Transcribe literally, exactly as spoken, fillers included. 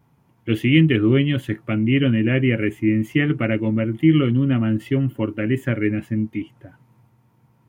Los siguientes dueños expandieron el área residencial para convertirlo en una mansión-fortaleza renacentista.